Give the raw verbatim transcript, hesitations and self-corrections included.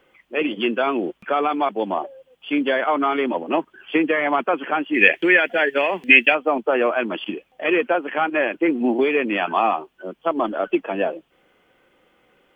အဲ့ဒီရင်တန်းကိုကားလမ်းမပေါ်မှာရှင်ကြိုင်အောင်နားလေးမှာပေါ့နော်ရှင်ကြိုင်မှာတပ်စခန်းရှိတယ်တို့ရတိုက်ရောနေကြဆောင်တက်ရောအဲ့မှာရှိတယ်အဲ့ဒီတပ်စခန်းနဲ့တိတ်ငူဝေးတဲ့နေရာမှာဆက်မှန်အသိခံရတယ်